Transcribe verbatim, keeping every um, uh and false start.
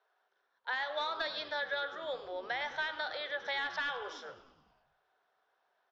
I want in the room. My hand is here.